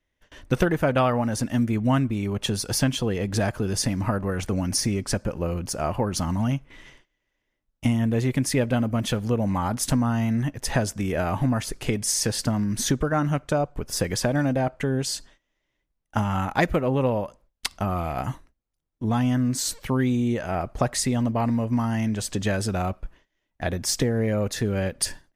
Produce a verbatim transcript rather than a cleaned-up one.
The thirty-five dollar one is an M V one B, which is essentially exactly the same hardware as the one C, except it loads uh, horizontally. And as you can see, I've done a bunch of little mods to mine. It has the uh, Home Arcade System Supergon hooked up with Sega Saturn adapters. Uh, I put a little uh, Lions three uh, Plexi on the bottom of mine just to jazz it up. Added stereo to it.